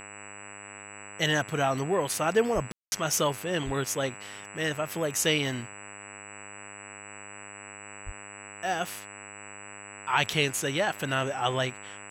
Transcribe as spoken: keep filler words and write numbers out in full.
and then I put it out in the world. So I didn't want to box myself in where it's like, man, if I feel like saying F, I can't say F, and I, I like